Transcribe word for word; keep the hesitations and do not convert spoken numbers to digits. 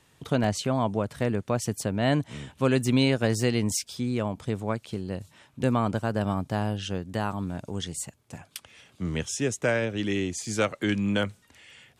D'autres nations emboîteraient le pas cette semaine. Mmh. Volodymyr Zelensky, on prévoit qu'il demandera davantage d'armes au G sept. Merci Esther, il est six heures zéro un.